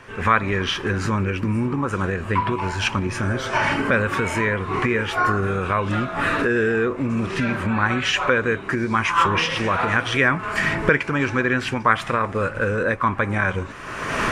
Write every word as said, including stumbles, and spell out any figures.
várias zonas do mundo, mas a Madeira tem todas as condições para fazer deste rally uh, um motivo mais para que mais pessoas se desloquem à região, para que também os madeirenses vão para a estrada uh, acompanhar